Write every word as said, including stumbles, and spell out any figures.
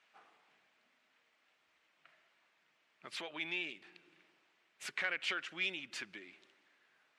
That's what we need. It's the kind of church we need to be.